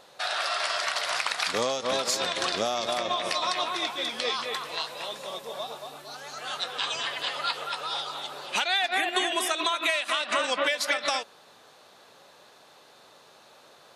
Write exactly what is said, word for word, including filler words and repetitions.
बहुत अच्छा, वाह हर एक हिंदू मुसलमान के हाथ जोड़ पेश करता हूँ।